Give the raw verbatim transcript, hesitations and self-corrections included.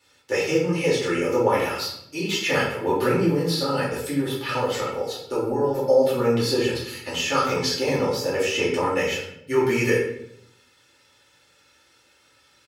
The Hidden History of the White House. Each chapter will bring you inside the fierce power struggles, the world-altering decisions, and shocking scandals that have shaped our nation. You'll be there.